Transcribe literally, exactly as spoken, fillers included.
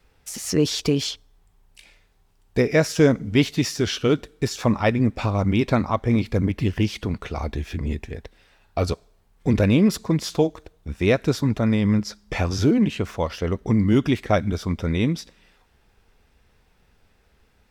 Das ist wichtig. Der erste wichtigste Schritt ist von einigen Parametern abhängig, damit die Richtung klar definiert wird. Also Unternehmenskonstrukt, Wert des Unternehmens, persönliche Vorstellung und Möglichkeiten des Unternehmens.